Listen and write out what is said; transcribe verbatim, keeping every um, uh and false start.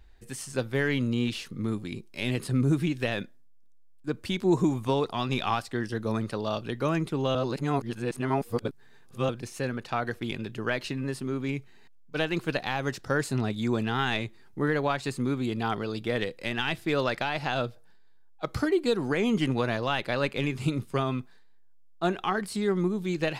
This is a very niche movie, and it's a movie that the people who vote on the Oscars are going to love. They're going to love, you know, this love the cinematography and the direction in this movie. But I think for the average person like you and I, we're going to watch this movie and not really get it. And I feel like I have a pretty good range in what I like. I like anything from an artsier movie that